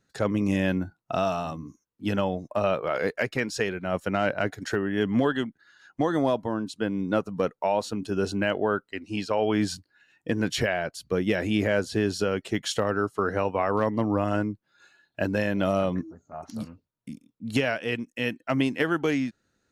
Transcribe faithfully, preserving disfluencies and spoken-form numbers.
coming in. Um, you know, uh, I, I can't say it enough, and I, I contributed. Morgan Morgan Wellborn's been nothing but awesome to this network, and he's always in the chats. But yeah, he has his uh, Kickstarter for Helvira on the Run, and then um, awesome. Yeah, and and I mean everybody